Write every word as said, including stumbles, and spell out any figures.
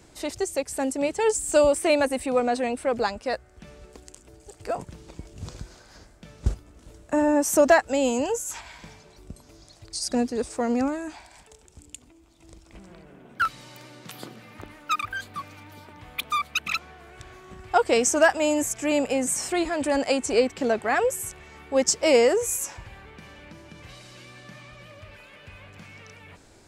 fifty-six centimeters, so same as if you were measuring for a blanket. There we go. Uh, so that means, just going to do the formula. Okay, so that means Dream is three hundred eighty-eight kilograms, which is